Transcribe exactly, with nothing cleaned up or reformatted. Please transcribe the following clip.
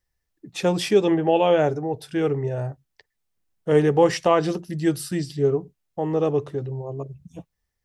Çalışıyordum, bir mola verdim, oturuyorum ya. Öyle boş dağcılık videosu izliyorum. Onlara bakıyordum vallahi.